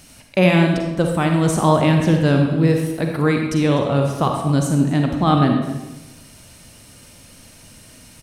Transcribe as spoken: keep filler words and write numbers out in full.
And the finalists all answered them with a great deal of thoughtfulness and, and aplomb. And